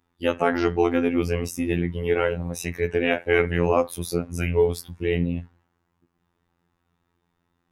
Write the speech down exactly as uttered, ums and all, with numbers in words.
Я также благодарю заместителя генерального секретаря Эрви Лацуса за его выступление.